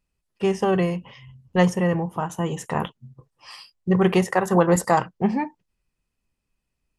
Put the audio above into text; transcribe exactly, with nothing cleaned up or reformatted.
que es sobre la historia de Mufasa y Scar, de por qué Scar se vuelve Scar. Ujú.